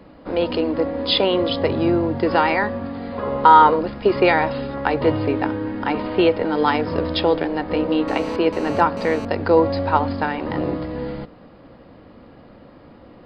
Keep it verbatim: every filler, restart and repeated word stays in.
Making the change that you desire. Um, with P C R F, I did see that. I see it in the lives of children that they meet. I see it in the doctors that go to Palestine and